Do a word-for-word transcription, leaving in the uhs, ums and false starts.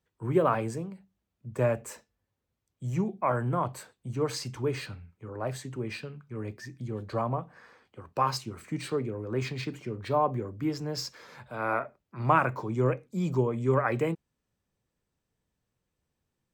realizing that you are not your situation, your life situation, your ex your drama, your past, your future, your relationships, your job, your business, uh, Marco, your ego, your identity.